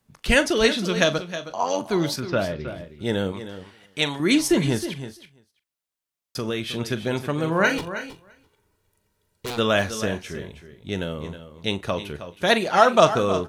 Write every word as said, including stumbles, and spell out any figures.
cancellations, cancellations have happened, have happened all, all through society. society. You know, you know, in recent history, history cancellations have been from the right. right. In the last, the last century, century, you know, you know in, culture. in culture. Fatty Arbuckle